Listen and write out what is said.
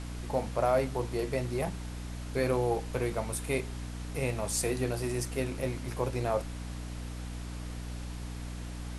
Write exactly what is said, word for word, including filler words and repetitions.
compraba y volvía y vendía, pero, pero digamos que, eh, no sé, yo no sé si es que el, el- el coordinador